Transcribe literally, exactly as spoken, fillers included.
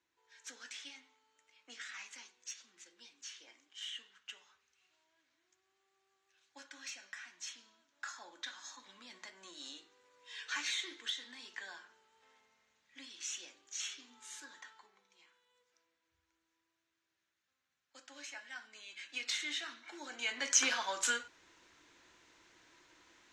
昨天你还在镜子面前梳妆，我多想看清口罩后面的你，还是不是那个略显青涩的姑娘。我多想让你也吃上过年的饺子，